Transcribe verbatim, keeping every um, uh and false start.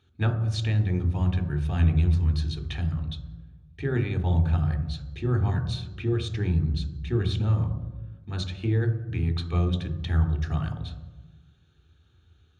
Notwithstanding the vaunted refining influences of towns, purity of all kinds, pure hearts, pure streams, pure snow, must here be exposed to terrible trials.